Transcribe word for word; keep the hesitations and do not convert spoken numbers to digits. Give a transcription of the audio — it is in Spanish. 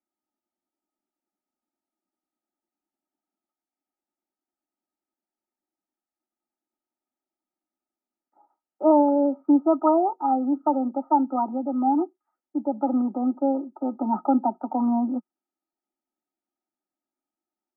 Eh, sí se puede, hay diferentes santuarios de monos y te permiten que, que tengas contacto con ellos.